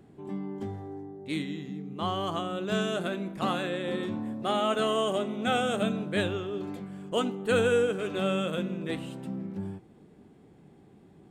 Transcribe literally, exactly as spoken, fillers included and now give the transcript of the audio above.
Die malen kein Madonnenbild und tönen nicht